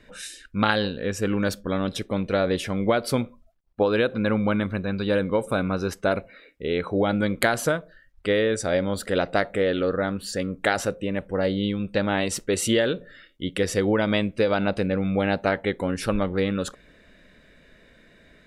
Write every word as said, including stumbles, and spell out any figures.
mal ese lunes por la noche contra Deshaun Watson. Podría tener un buen enfrentamiento Jared Goff, además de estar eh, jugando en casa, que sabemos que el ataque de los Rams en casa tiene por ahí un tema especial y que seguramente van a tener un buen ataque con Sean McVay en los